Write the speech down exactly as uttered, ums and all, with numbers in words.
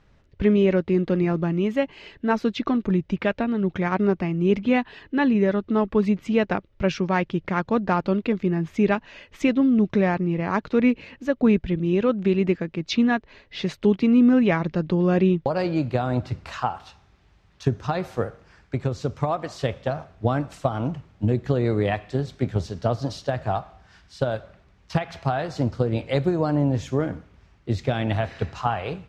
Премиерот Ентони Албанезе насочи кон политиката на нуклеарната енергија на лидерот на опозицијата, прашувајќи како Датон ќе финансира седум нуклеарни реактори за кои премиерот вели дека ќе чинат шестстотини милиарда долари. What are you going to cut to pay for it? Because the private sector won't fund nuclear reactors because it doesn't stack up. So taxpayers, including everyone in this room, is going to have to pay